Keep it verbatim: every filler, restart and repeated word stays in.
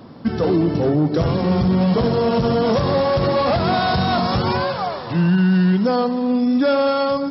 到無感，如能讓